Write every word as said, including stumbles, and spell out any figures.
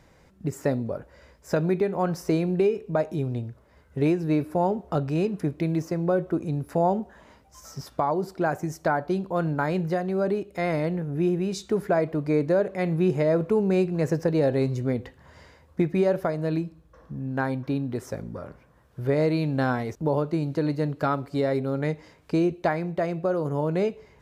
December. Submitted on same day by evening. Raise waveform again fifteenth December to inform spouse classes starting on ninth January, and we wish to fly together and we have to make necessary arrangement. P P R finally nineteenth December. Very nice nice. बहुत ही intelligent काम किया इन्होंने कि time time पर उन्होंने